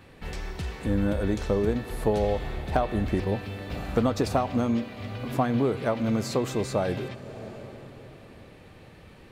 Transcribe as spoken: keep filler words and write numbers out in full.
in Elite Clothing for helping people, but not just helping them find work, helping them with the social side.